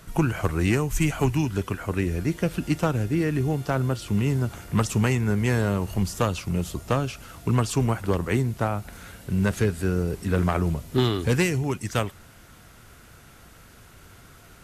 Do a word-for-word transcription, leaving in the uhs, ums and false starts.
كل حريه وفي حدود لكل حريه هذيك في الاطار هذه اللي هو نتاع المرسومين المرسومين مئة وخمسطاش و مئة وستطاش والمرسوم واحد وأربعين نتاع النفاذ الى المعلومه. هذا هو الاطار